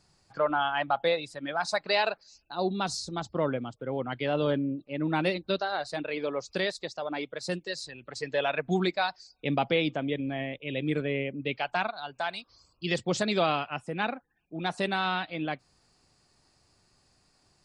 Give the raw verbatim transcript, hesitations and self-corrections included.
a Mbappé, dice, me vas a crear aún más, más problemas, pero bueno, ha quedado en, en una anécdota. Se han reído los tres que estaban ahí presentes, el presidente de la República, Mbappé y también eh, el emir de, de Qatar, Al Thani, y después se han ido a, a cenar, una cena en la